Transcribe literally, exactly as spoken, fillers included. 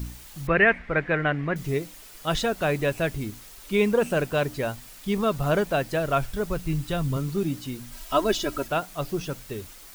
बऱ्याच प्रकरणांमध्ये अशा कायद्यासाठी केंद्र सरकारच्या किंवा भारताच्या राष्ट्रपतींच्या मंजुरीची आवश्यकता असू शकते.